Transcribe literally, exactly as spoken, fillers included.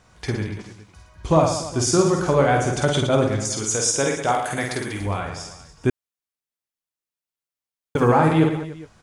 Plus, the silver color adds a touch of elegance to its aesthetic. Connectivity-wise, the variety of